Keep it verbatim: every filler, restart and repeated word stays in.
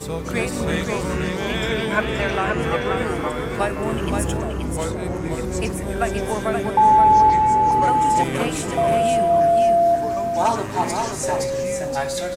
creating having their lives by one instrument. It's like it's more like no justification of you. While the past is set, I start